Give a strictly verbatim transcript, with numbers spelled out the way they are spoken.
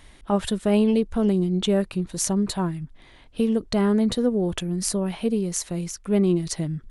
After vainly pulling and jerking for some time, he looked down into the water and saw a hideous face grinning at him.